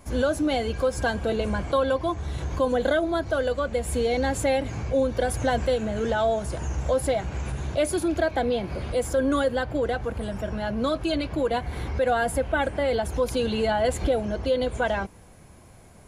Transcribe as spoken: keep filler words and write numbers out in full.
Los médicos, tanto el hematólogo como el reumatólogo, deciden hacer un trasplante de médula ósea. O sea, esto es un tratamiento, esto no es la cura porque la enfermedad no tiene cura, pero hace parte de las posibilidades que uno tiene para